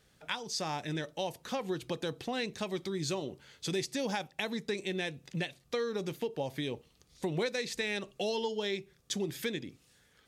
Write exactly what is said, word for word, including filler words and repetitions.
outside and they're off coverage, but they're playing cover three zone. So they still have everything in that, in that third of the football field from where they stand all the way to infinity.